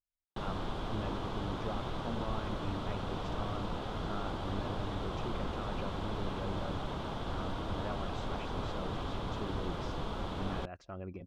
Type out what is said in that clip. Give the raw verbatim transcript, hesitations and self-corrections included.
Um, and maybe looking to draft a combine in eight weeks' time, uh, and then they're going to do a two K tire jump and they're going to go, um, and they don't want to smash themselves just for two weeks. You know that's not going to get